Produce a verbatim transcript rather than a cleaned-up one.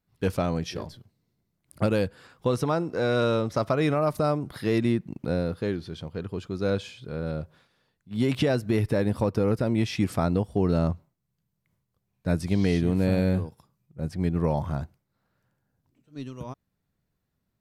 بفرمایید شما. آره خلاصه من سفر ایران رفتم، خیلی خیلی دوست داشتم، خیلی خوش گذشت. یکی از بهترین خاطراتم یه شیرفندق خوردم نزدیک میدون نزدیک میدون راهن. میدون راهن